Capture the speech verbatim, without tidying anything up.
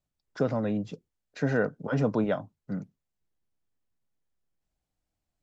折腾了一宿，真是完全不一样。嗯。